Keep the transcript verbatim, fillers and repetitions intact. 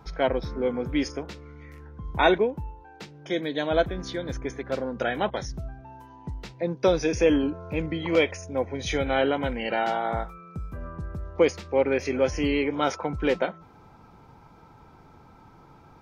los carros lo hemos visto. Algo que me llama la atención es que este carro no trae mapas. Entonces el M B U X no funciona de la manera, pues por decirlo así, más completa.